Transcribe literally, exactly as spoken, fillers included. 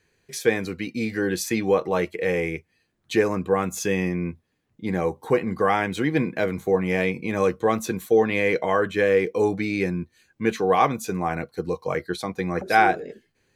fans would be eager to see what like a Jalen Brunson, you know, Quentin Grimes, or even Evan Fournier, you know, like Brunson, Fournier, R J, Obi, and Mitchell Robinson lineup could look like, or something like Absolutely. that.